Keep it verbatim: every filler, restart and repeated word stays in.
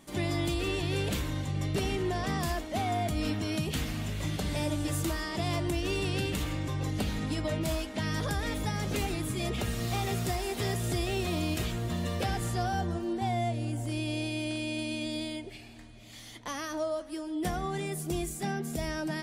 You'll notice me sometime.